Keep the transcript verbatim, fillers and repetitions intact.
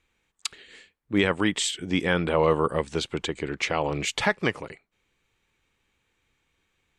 We have reached the end, however, of this particular challenge. Technically,